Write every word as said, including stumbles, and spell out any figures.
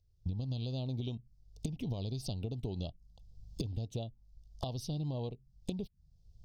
നിമ നല്ലതാണെങ്കിലും എനിക്ക് വളരെ സങ്കടം തോന്നുക. എന്താച്ചാ അവസാനം അവർ എൻ്റെ